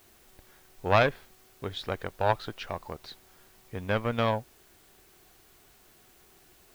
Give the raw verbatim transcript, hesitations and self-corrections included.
Life was like a box of chocolates. You never know